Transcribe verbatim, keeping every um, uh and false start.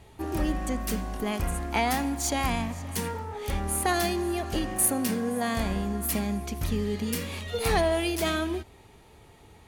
We did the flex and chat. Sign your it's on the line. Santa cutie, hurry down.